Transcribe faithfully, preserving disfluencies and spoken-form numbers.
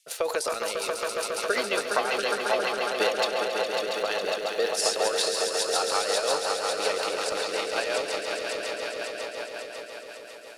focus on a pretty new project called Bit, bitsource dot i o, B I T S O R C E dot i o.